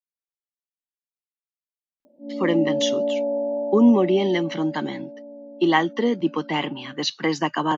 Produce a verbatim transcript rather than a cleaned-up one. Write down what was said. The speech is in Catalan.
Foren vençuts. Un morí en l'enfrontament i l'altre d'hipotèrmia després d'acabar